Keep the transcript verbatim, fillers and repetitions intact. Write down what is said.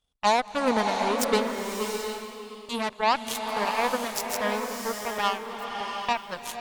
All preliminaries being complete, he had watched for all the necessary work allowed to accomplish